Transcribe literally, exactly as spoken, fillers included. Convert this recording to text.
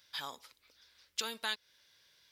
help. Joint bank